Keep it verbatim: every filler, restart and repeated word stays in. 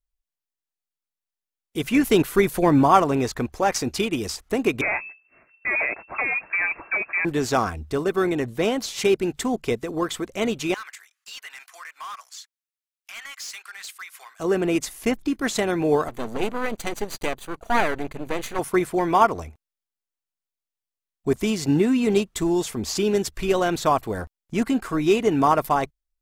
If you think freeform modeling is complex and tedious, think again. Design, delivering an advanced shaping toolkit that works with any geometry, even imported models. N X Synchronous Freeform eliminates fifty percent or more of the labor-intensive steps required in conventional freeform modeling. With these new unique tools from Siemens P L M software, you can create and modify